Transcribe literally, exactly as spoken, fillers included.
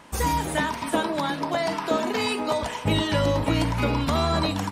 San Juan, Puerto Rico.